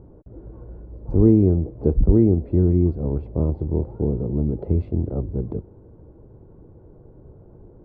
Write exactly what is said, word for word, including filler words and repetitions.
Three, the three impurities are responsible for the limitation of the